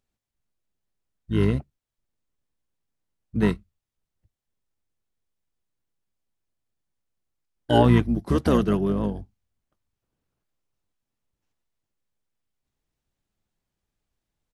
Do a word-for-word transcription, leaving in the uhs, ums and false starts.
예, 네. 어, 예, 뭐 그렇다 그러더라고요.